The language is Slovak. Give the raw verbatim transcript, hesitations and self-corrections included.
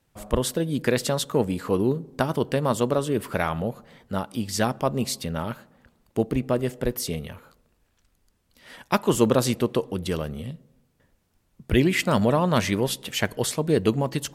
V prostredí kresťanského východu táto téma zobrazuje v chrámoch na ich západných stenách, poprípade v predsieňach. Ako zobrazí toto oddelenie? Prílišná morálna živosť však oslabuje dogmatickú